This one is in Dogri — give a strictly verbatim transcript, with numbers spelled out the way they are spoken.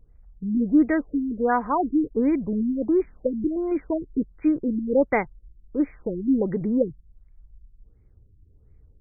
मिगी दस्सेआ गेआ हा जे एह् दुनिया दी सभनें शा उच्ची इमारत ऐ। एह् शैल लगदी ऐ।